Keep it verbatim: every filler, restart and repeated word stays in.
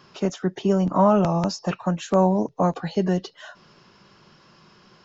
advocates repealing all laws that control or prohibit